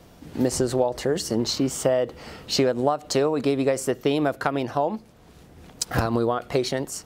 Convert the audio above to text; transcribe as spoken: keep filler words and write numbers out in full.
Missus Walters, and she said she would love to. We gave you guys the theme of coming home. Um, we want patients